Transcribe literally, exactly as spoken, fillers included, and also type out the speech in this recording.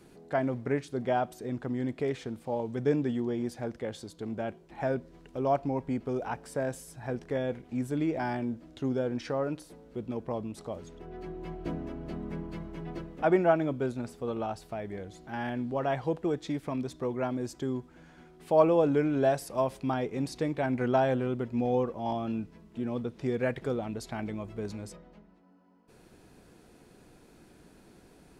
kind of bridged the gaps in communication for within the U A E's healthcare system that helped a lot more people access healthcare easily and through their insurance with no problems caused. I've been running a business for the last five years, and what I hope to achieve from this program is to follow a little less of my instinct and rely a little bit more on, you know, the theoretical understanding of business.